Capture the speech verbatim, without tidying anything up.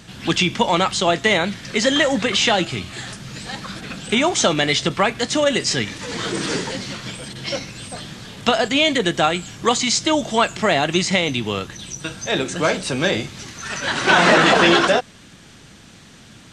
which he put on upside down, is a little bit shaky. He also managed to break the toilet seat. But at the end of the day, Ross is still quite proud of his handiwork. It looks great to me.